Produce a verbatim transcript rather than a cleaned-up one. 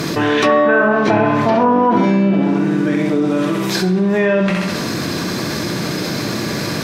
Now I fall, make love to him.